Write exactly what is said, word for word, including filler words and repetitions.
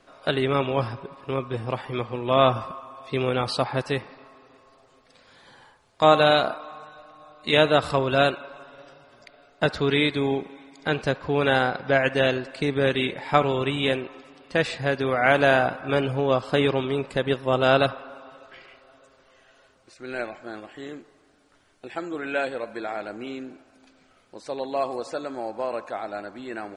الإمام وهب بن منبه رحمه الله في مناصحته قال: يا ذا خولان، أتريد أن تكون بعد الكبر حروريا تشهد على من هو خير منك بالضلالة؟ بسم الله الرحمن الرحيم. الحمد لله رب العالمين، وصلى الله وسلم وبارك على نبينا